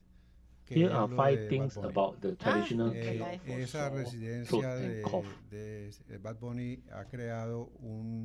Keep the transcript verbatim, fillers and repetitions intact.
Here are five things about the traditional ah, cure for sore, throat and cough. De, de Bad Bunny ha creado un